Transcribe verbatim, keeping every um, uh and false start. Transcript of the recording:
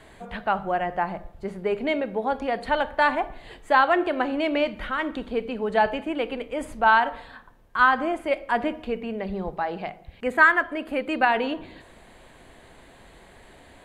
ढका हुआ रहता है, जिसे देखने में बहुत ही अच्छा लगता है। सावन के महीने में धान की खेती हो जाती थी, लेकिन इस बार आधे से अधिक खेती नहीं हो पाई है। किसान अपनी खेती बाड़ी